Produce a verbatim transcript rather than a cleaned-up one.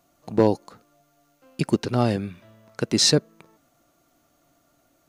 Bok ikut naim katisep